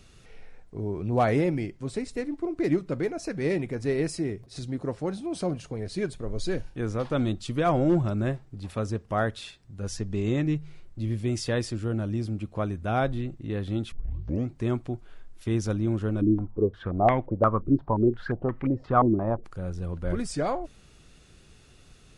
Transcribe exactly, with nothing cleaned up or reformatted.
no A M, você esteve por um período também na C B N, quer dizer, esse, esses microfones não são desconhecidos para você? Exatamente, tive a honra, né, de fazer parte da C B N, de vivenciar esse jornalismo de qualidade, e a gente, por um tempo, fez ali um jornalismo profissional, cuidava principalmente do setor policial na época, Zé Roberto. Policial?